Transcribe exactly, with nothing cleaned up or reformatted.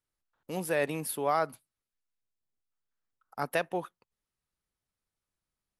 Um zerinho suado. Até por.